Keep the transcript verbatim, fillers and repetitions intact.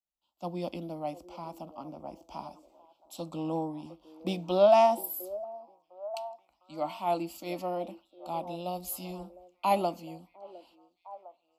that we are in the right path and on the right path to glory. Be blessed. You are highly favored. God loves you. I love you.